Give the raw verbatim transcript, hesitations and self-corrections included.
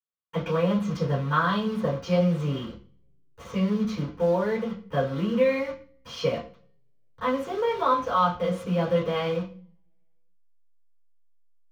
A glance into the minds of Gen Z, soon to board the leadership. I was in my mom's office the other day,